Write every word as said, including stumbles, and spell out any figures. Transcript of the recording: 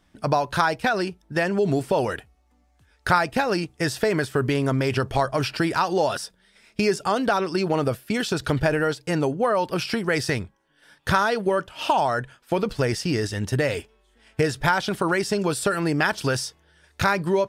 about Kai Kelly, then we'll move forward. Kai Kelly is famous for being a major part of Street Outlaws. He is undoubtedly one of the fiercest competitors in the world of street racing. Kai worked hard for the place he is in today. His passion for racing was certainly matchless. Kai grew up